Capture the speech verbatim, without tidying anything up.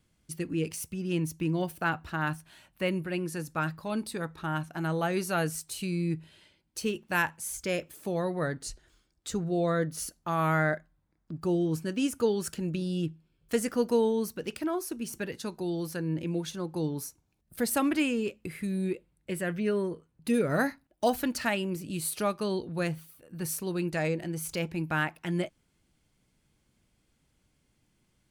that we experience being off that path then brings us back onto our path and allows us to take that step forward towards our goals. Now, these goals can be physical goals, but they can also be spiritual goals and emotional goals. For somebody who is a real doer, oftentimes you struggle with the slowing down and the stepping back and the